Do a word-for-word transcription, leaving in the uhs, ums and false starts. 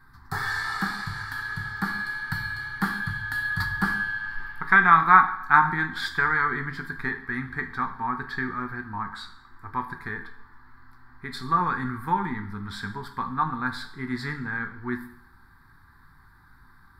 Okay, now that ambient stereo image of the kit being picked up by the two overhead mics above the kit, it's lower in volume than the cymbals, but nonetheless it is in there with